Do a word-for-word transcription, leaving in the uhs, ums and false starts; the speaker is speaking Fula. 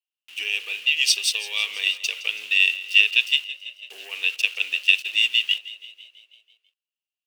joye balɗiɗi so sowama e capanɗe jeetati wona capanɗe jeetati e ɗiɗi